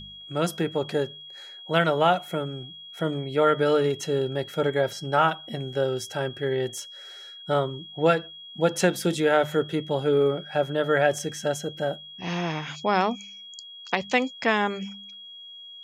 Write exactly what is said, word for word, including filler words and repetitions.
most people could learn a lot from from your ability to make photographs not in those time periods. Um, what what tips would you have for people who have never had success at that? Uh, well, I think um,